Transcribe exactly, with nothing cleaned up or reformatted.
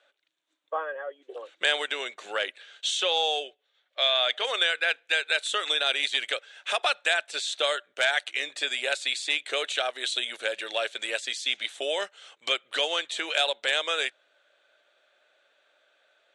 Fine. How are you doing? Man, we're doing great. So uh, going there, that, that that's certainly not easy to go. How about that to start back into the S E C, Coach? Obviously, you've had your life in the S E C before, but going to Alabama, they